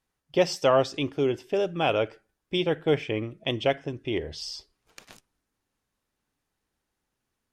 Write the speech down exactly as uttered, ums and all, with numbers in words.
Guest stars included Philip Madoc, Peter Cushing and Jacqueline Pearce.